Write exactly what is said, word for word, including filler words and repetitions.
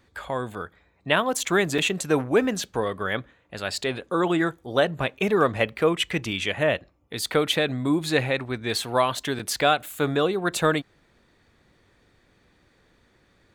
Carver. Now let's transition to the women's program, as I stated earlier, led by interim head coach Khadijah Head. As Coach Head moves ahead with this roster that's got familiar returning